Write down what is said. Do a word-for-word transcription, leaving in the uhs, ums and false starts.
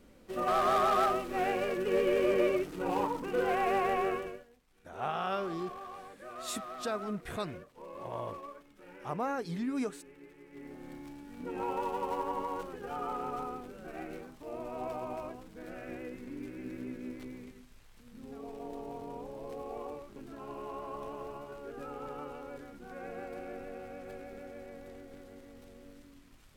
아, 이 십자군 편 어, 아마 인류 역사